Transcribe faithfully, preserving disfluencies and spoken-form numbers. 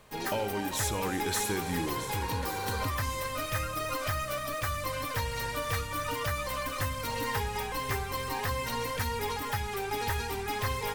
آقای ساری استدیو.